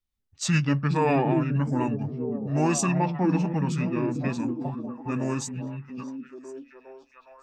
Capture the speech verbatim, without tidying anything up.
Sí, ya empieza a a ir mejorando. No es el más poderoso, pero sí, ya empieza. Ya no es